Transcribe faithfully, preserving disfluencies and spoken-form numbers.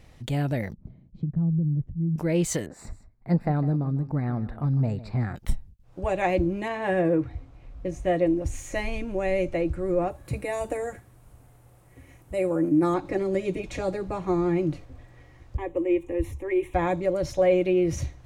together. She called them the Three Graces and found them on the ground on May tenth. What I know is that in the same way they grew up together, they were not going to leave each other behind. I believe those three fabulous ladies